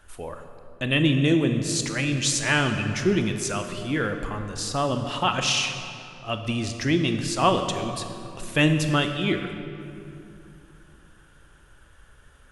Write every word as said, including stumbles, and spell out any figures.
for, and any new and strange sound intruding itself here upon the solemn hush of these dreaming solitudes offends my ear.